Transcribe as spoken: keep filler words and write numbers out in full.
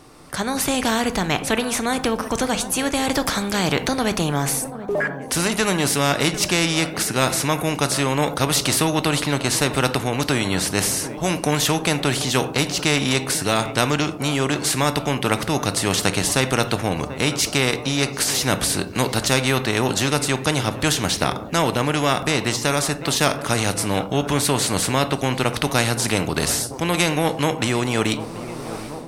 可能性があるため、それに備えておくことが必要であると考えると述べています。続いてのニュースは エイチケーイーエックス がスマコン活用の株式相互取引の決済プラットフォームというニュースです。香港証券取引所 エイチケーイーエックス がダムルによるスマートコントラクトを活用した決済プラットフォーム エイチケーイーエックス シナプスの立ち上げ予定をじゅうがつよっかに発表しました。なおダムルは米デジタルアセット社開発のオープンソースのスマートコントラクト開発言語です。この言語の利用により